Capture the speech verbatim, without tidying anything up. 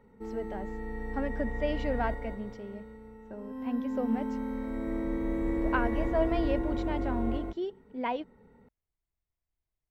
with us. हमें खुद से ही शुरुआत करनी चाहिए. So thank you so much. तो आगे सर मैं ये पूछना चाहूँगी कि लाइफ